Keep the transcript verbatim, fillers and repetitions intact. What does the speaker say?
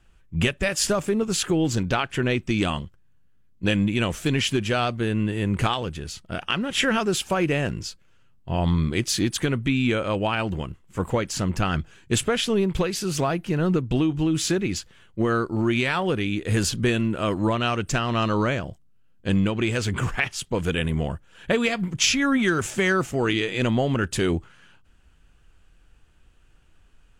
Get that stuff into the schools, indoctrinate the young. Then, you know, finish the job in, in colleges. I'm not sure how this fight ends. Um, it's it's going to be a, a wild one for quite some time, especially in places like, you know, the blue, blue cities where reality has been uh, run out of town on a rail and nobody has a grasp of it anymore. Hey, we have cheerier fare for you in a moment or two.